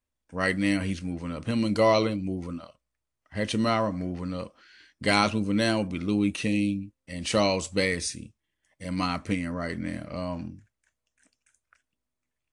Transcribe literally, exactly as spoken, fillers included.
Right now, he's moving up. Him and Garland moving up. Hachimura moving up. Guys moving down will be Louis King and Charles Bassey, in my opinion, right now. Um,